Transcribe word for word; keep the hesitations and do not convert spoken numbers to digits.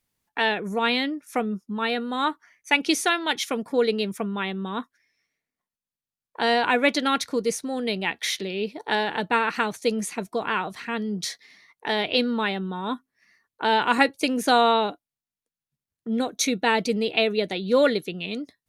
uh, Ryan from Myanmar. Thank you so much for calling in from Myanmar. Uh, I read an article this morning, actually, uh, about how things have got out of hand uh, in Myanmar. Uh, I hope things are not too bad in the area that you're living in.